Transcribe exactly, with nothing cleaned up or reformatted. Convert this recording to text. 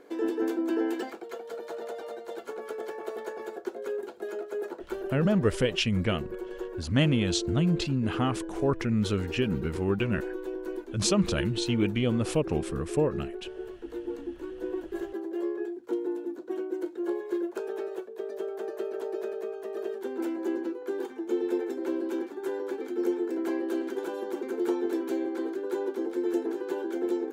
I remember fetching Gun as many as nineteen half-quarterns of gin before dinner, and sometimes he would be on the fuddle for a fortnight.